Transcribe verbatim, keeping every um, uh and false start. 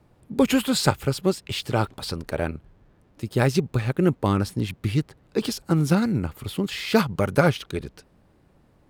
بہٕ چھس نہٕ سفرس منٛز اشتراک پسند کران تکیاز بہٕ ہیٚکہٕ نہٕ پانس نش بہتھ أکس انزان نفر سنٛد شاہ برداشت کٔرتھ۔